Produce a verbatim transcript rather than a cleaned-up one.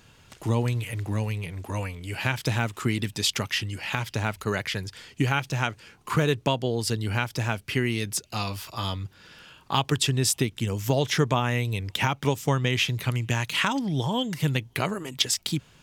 growing and growing and growing. You have to have creative destruction. You have to have corrections. You have to have credit bubbles, and you have to have periods of um, opportunistic, you know, vulture buying and capital formation coming back. How long can the government just keep